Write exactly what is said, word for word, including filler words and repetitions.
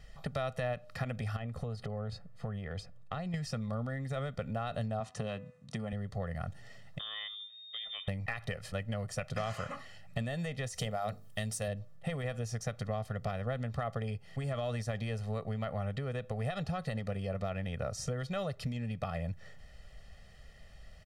about that kind of behind closed doors for years. I knew some murmurings of it, but not enough to do any reporting on. Active, like no accepted offer. And then they just came out and said, hey, we have this accepted offer to buy the Redmond property. We have all these ideas of what we might want to do with it, but we haven't talked to anybody yet about any of those. So there was no like community buy-in.